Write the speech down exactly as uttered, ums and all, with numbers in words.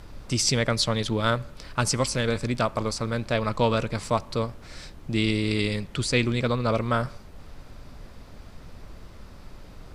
tantissime canzoni sue, eh? Anzi forse la mia preferita paradossalmente è una cover che ha fatto di Tu sei l'unica donna per me.